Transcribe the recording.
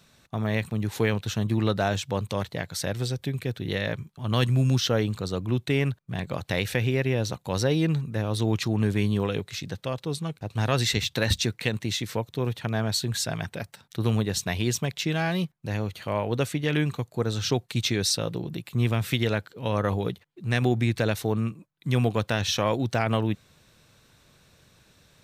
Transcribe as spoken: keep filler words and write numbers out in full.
amelyek mondjuk folyamatosan gyulladásban tartják a szervezetünket. Ugye a nagy mumusaink az a glutén, meg a tejfehérje, ez a kazein, de az olcsó növényi olajok is ide tartoznak. Hát már az is egy stresszcsökkentési faktor, hogyha nem eszünk szemetet. Tudom, hogy ezt nehéz megcsinálni, de hogyha odafigyelünk, akkor ez a sok kicsi összeadódik. Nyilván figyelek arra, hogy nem mobiltelefon nyomogatása után aludj,